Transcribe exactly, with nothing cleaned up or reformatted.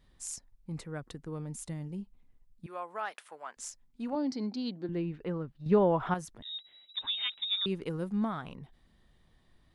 interrupted the woman sternly. You are right for once. You won't indeed believe ill of your husband. You won't believe ill of mine.